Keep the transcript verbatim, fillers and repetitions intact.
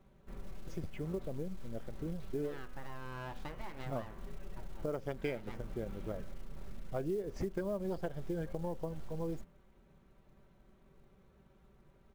¿Es chungo también en Argentina? Digo, no, pero se entiende. No, bueno. Pero se entiende, se entiende, claro. Allí sí tengo amigos argentinos y cómo, cómo, cómo dicen.